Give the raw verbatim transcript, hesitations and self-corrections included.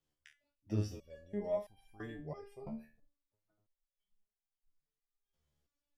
Does the venue offer free Wi-Fi?